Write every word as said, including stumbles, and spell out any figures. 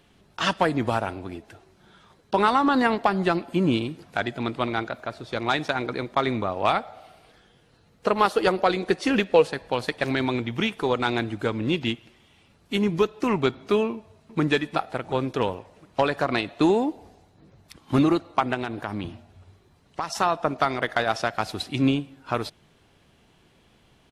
Apa ini barang begitu? Pengalaman yang panjang ini, tadi teman-teman ngangkat kasus yang lain, saya angkat yang paling bawah, termasuk yang paling kecil di polsek-polsek yang memang diberi kewenangan juga menyidik, ini betul-betul menjadi tak terkontrol. Oleh karena itu, menurut pandangan kami, pasal tentang rekayasa kasus ini harus